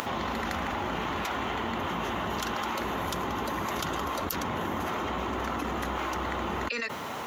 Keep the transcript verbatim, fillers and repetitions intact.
In a